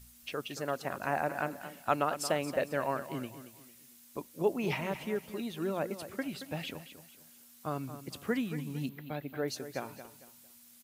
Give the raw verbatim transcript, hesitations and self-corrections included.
churches in our town. I, I, I'm, I'm not saying that there aren't any. But what we have here, please realize, it's pretty special. Um, it's pretty unique by the grace of God.